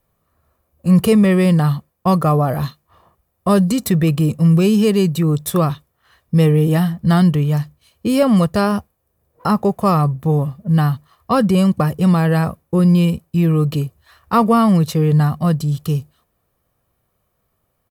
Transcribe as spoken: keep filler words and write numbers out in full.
nke mere na ọ gawara. Ọ dịtụbeghị mgbe ihere dị otu a mere ya na ndụ ya. Ihe mmụta akụkọ a bụ na ọ dị mkpa ịmara onye iro gị. Agwọ ahụ chere na ọ dị ike.